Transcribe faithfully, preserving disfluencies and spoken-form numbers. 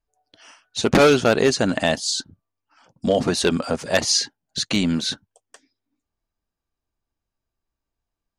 Suppose that is an S-morphism of S-schemes.